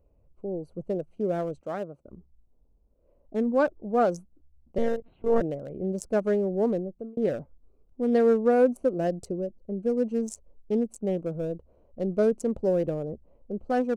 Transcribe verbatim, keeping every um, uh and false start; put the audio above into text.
fools within a few hours' drive of them. And what was there extraordinary in discovering a woman at the Mere, when there were roads that led to it, and villages in its neighborhood, and boats employed on it, and pleasure